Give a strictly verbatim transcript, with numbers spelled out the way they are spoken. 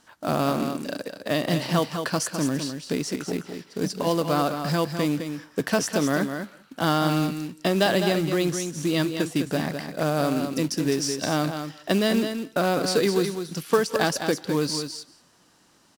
um, and, and help customers, basically. So it's all about helping the customer. Um, and that again brings the empathy back um, into this. Um, and then, uh, so it was, the first aspect was